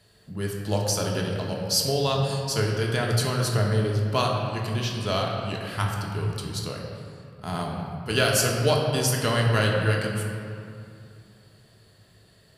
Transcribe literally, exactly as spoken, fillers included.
with blocks that are getting a lot more smaller, so they're down to two hundred square meters, but your conditions are you have to build a two-story. Um, but yeah, so what is the going rate you reckon